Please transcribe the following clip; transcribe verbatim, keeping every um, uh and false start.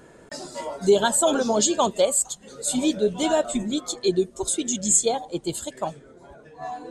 Des rassemblements gigantesques, suivis de débats publics et de poursuites judiciaires, étaient fréquents.